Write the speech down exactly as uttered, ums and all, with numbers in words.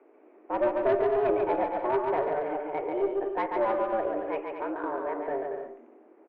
But it doesn't mean it has caused us at least a psychological impact on our members.